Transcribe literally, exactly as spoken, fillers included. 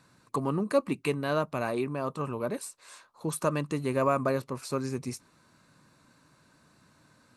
como nunca apliqué nada para irme a otros lugares, justamente llegaban varios profesores de